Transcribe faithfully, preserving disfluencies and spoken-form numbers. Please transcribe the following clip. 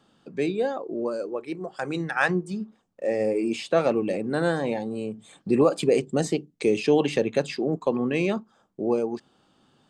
بيا و- واجيب محامين عندي آه، يشتغلوا، لان انا يعني دلوقتي بقيت ماسك شغل شركات شؤون قانونية و-